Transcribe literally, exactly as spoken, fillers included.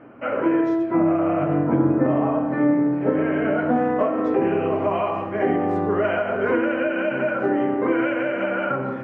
Rich cat with loving care, until her fame spread everywhere.